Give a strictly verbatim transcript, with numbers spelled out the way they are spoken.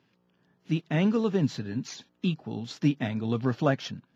The angle of incidence equals the angle of reflection.